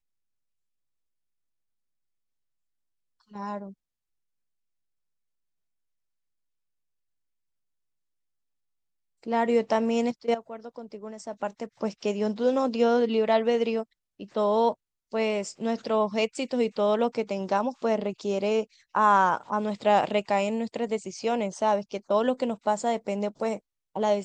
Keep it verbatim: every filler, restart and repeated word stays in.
Claro. Claro, yo también estoy de acuerdo contigo en esa parte, pues que Dios no nos dio libre albedrío y todo, pues nuestros éxitos y todo lo que tengamos, pues requiere a, a nuestra, recae en nuestras decisiones, ¿sabes? Que todo lo que nos pasa depende, pues, a la